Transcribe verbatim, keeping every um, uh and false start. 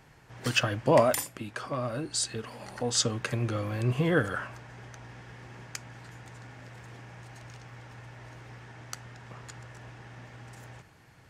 which I bought because it also can go in here.